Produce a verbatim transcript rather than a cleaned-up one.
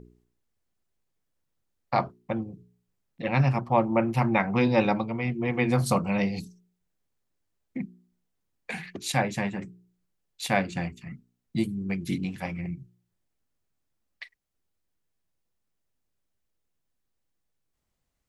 ครับมันอย่างนั้นนะครับพอมันทำหนังเพื่อเงินแล้วมันก็ไม่ไม่ไม่ต้องสนอะไรใช่ใช่ใช่ใช่ใช่ใช่ยิงเมืองจีนยิงใครไง